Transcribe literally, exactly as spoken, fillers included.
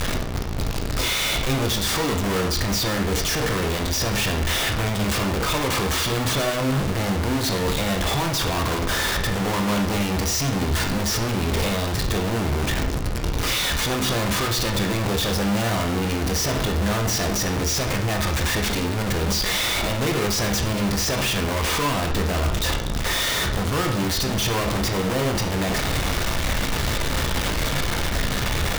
English is full of words concerned with trickery and deception, ranging from the colorful flim-flam, bamboozle, and hornswoggle to the more mundane deceive, mislead, and delude. Flim-flam first entered English as a noun meaning deceptive nonsense in the second half of the fifteen hundreds, and later a sense meaning deception or fraud developed. The verb use didn't show up until well into the next...